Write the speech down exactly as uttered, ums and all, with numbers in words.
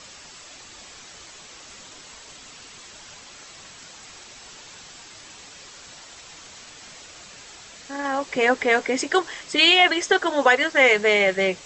Ah, ok, ok, ok. Sí, como, sí he visto como varios de, de, de